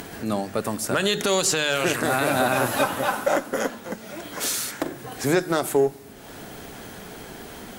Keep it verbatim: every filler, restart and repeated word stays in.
Non, pas tant que ça. Magnéto, Serge. Ah. Vous êtes nympho.